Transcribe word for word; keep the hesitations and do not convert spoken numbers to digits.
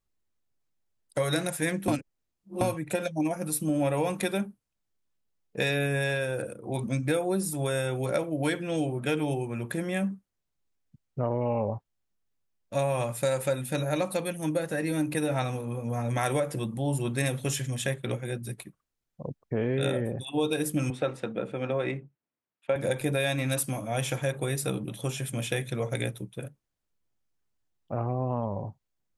او اللي انا فهمته ان هو بيتكلم عن واحد اسمه مروان كده، آه ومتجوز و... و... وابنه جاله لوكيميا. اه. اه ف... ف... فالعلاقة بينهم بقى تقريبا كده على مع مع الوقت بتبوظ، والدنيا بتخش في مشاكل وحاجات زي كده. اوكي. هو ده اسم المسلسل بقى، فاهم اللي هو ايه؟ فجأة كده يعني ناس م- عايشة حياة كويسة بتخش في مشاكل وحاجات وبتاع. اه.